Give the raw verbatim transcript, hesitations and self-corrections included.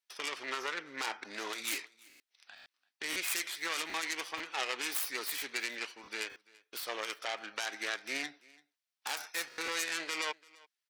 اختلاف نظر مبناییه. به این شکل که حالا ما اگه بخوایم عقبه سیاسیشو بریم یه خورده به سالهای قبل برگردیم، از ابتدای انقلاب